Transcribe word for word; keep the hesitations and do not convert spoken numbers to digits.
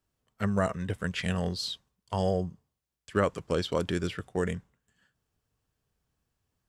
I'm routing different channels all throughout the place while I do this recording.